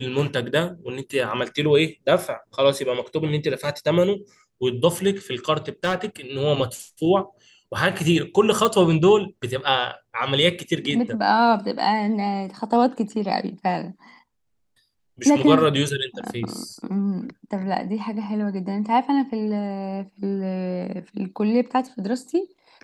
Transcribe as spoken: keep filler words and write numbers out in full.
المنتج ده وان انت عملت له ايه دفع، خلاص يبقى مكتوب ان انت دفعت ثمنه، ويتضاف لك في الكارت بتاعتك ان هو مدفوع. وحاجات كتير، كل خطوه من دول بتبقى عمليات كتير جدا، بتبقى اه بتبقى ن- خطوات كتيرة قوي فعلا. مش لكن مجرد يوزر انترفيس. مم، طب لا، دي حاجة حلوة جدا. انت عارف انا في ال في ال في الكلية بتاعتي في دراستي